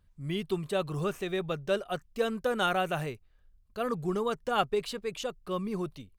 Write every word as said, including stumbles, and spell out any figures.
मी तुमच्या गृहसेवेबद्दल अत्यंत नाराज आहे, कारण गुणवत्ता अपेक्षेपेक्षा कमी होती.